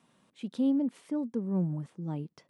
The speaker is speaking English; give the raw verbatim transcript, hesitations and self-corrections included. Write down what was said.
She came and filled the room with light.